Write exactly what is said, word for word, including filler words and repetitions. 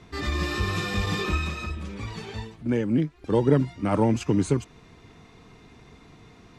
Dnevni program na romskom i srpskom.